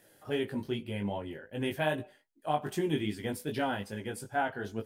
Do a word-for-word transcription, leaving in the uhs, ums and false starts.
played a complete game all year. And they've had opportunities against the Giants and against the Packers with